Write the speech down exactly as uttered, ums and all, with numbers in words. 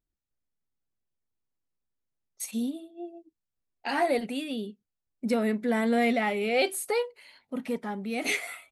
Sí. Ah, del Didi. Yo en plan lo de la Epstein, porque también.